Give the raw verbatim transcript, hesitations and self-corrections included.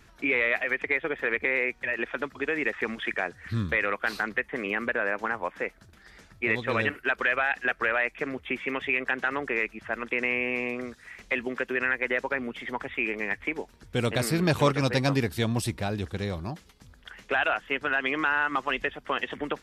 Y eh, hay veces que eso, que se ve que, que le falta un poquito de dirección musical, hmm. pero los cantantes tenían verdaderas buenas voces. Y de hecho, vaya, la prueba la prueba es que muchísimos siguen cantando, aunque quizás no tienen el boom que tuvieron en aquella época, hay muchísimos que siguen en activo. Pero casi en, es mejor que no tengan dirección musical, yo creo, ¿no? Claro, así es, también es más, más bonito ese, ese punto